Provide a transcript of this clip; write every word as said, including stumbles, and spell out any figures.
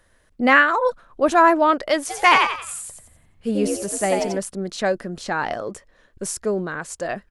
Now, what I want is facts, he used to say to Mister Machokumchild, the schoolmaster.